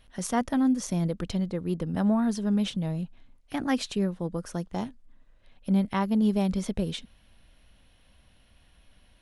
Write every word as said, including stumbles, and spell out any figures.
I sat down on the sand and pretended to read the memoirs of a missionary. Aunt likes cheerful books like that, in an agony of anticipation.